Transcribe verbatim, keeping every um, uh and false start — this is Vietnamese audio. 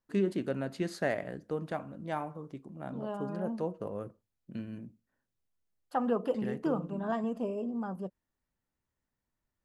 Khi chỉ cần là chia sẻ tôn trọng lẫn nhau thôi thì cũng là một phương rất là Vâng. tốt rồi. Ừ. Trong điều kiện thì lý đấy tôi tưởng thì nó là như thế, nhưng mà việc